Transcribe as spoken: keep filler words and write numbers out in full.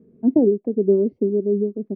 Ma ti ho detto che devo scegliere io cosa